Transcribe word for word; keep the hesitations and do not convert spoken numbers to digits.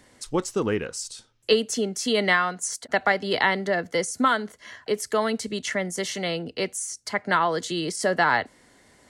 What's the latest? A T and T announced that by the end of this month, it's going to be transitioning its technology so that